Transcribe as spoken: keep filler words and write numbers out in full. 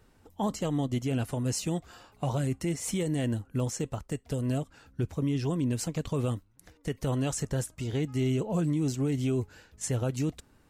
entièrement dédié à l'information aura été C N N, lancé par Ted Turner le premier juin mille neuf cent quatre-vingts. Ted Turner s'est inspiré des All News Radio, ces radios